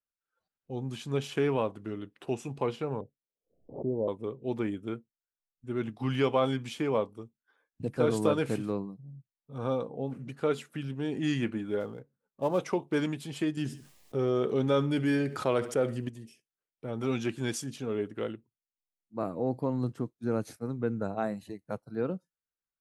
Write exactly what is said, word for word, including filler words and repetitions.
Onun dışında şey vardı böyle Tosun Paşa mı? O vardı. O da iyiydi. Bir de böyle Gulyabani bir şey vardı. Birkaç Seferoğulları tane film. Telloğulları. Aha, on, birkaç filmi iyi gibiydi yani. Ama çok benim için şey değil. Ee, önemli bir karakter gibi değil. Benden önceki nesil için öyleydi galiba. Bak, o konuda çok güzel açıkladın. Ben de aynı şekilde hatırlıyorum.